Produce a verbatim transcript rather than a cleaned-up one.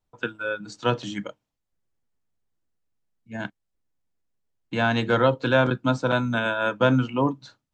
ال- الاستراتيجي بقى. يعني يعني جربت لعبة مثلا بانر لورد.